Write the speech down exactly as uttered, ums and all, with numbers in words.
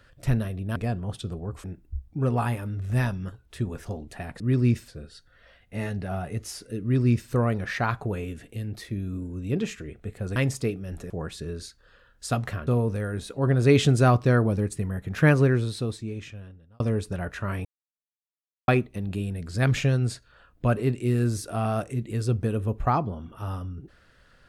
ten ninety-nine. Again, most of the work rely on them to withhold tax releases. And uh, it's really throwing a shockwave into the industry because the nine statement, of course, is subcon. So there's organizations out there, whether it's the American Translators Association and others, that are trying to fight and gain exemptions, but it is uh, it is a bit of a problem. Um,